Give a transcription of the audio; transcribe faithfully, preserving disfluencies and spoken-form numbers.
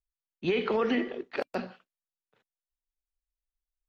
ये कौन है?